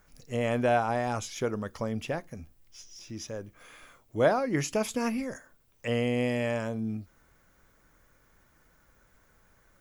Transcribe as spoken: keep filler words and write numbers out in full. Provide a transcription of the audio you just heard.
And uh, I asked, showed her my claim check, and she said, well, your stuff's not here. And